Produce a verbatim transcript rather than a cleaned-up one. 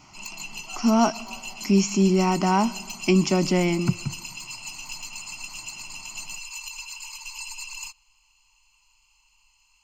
Claude Griselda and Georgian.